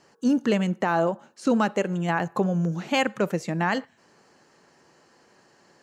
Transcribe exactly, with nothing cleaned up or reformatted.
implementado su maternidad como mujer profesional,